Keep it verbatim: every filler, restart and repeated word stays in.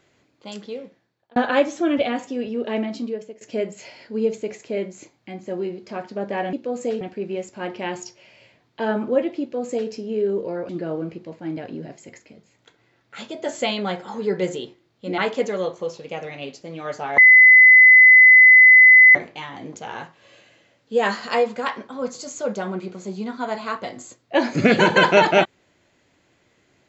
Thank you. Uh, I just wanted to ask you, you, I mentioned you have six kids. We have six kids. And so we've talked about that. And people say in a previous podcast, um, what do people say to you or go when people find out you have six kids? I get the same, like, oh, you're busy. You know, my kids are a little closer together in age than yours are. And, uh, yeah, I've gotten, oh, it's just so dumb when people say, you know how that happens.